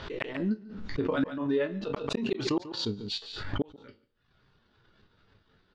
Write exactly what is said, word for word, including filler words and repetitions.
N. They put an N on the end. I think it was Lawson's.